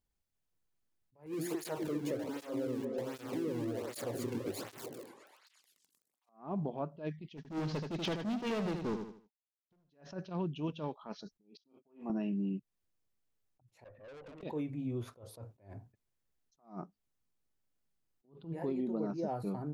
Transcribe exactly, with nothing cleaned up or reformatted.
भाई इसके साथ कोई चटनी वगैरह सरसों के साथ। हाँ बहुत टाइप की चटनी हो सकती है, चटनी तो यार देखो तुम जैसा चाहो जो चाहो खा सकते हो, इसमें कोई मनाही नहीं है। अच्छा है, वो ठीक हम है। कोई भी यूज कर सकते हैं। हाँ वो तुम यार कोई ये भी तो बना बढ़िया सकते हो। आसान